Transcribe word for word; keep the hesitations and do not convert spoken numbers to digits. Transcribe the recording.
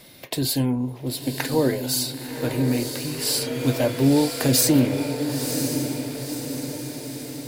Tuzun was victorious, but he made peace with Abul Qasim.